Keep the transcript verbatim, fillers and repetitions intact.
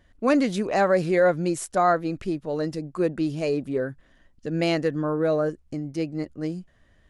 When did you ever hear of me starving people into good behavior?" demanded Marilla indignantly.